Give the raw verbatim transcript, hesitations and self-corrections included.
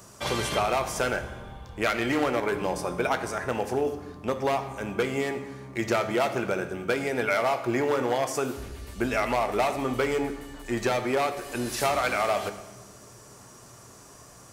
خمسة آلاف سنة، يعني ليه وين نريد نوصل؟ بالعكس احنا مفروض نطلع نبين ايجابيات البلد، نبين العراق ليه وين واصل بالاعمار، لازم نبين ايجابيات الشارع العراقي.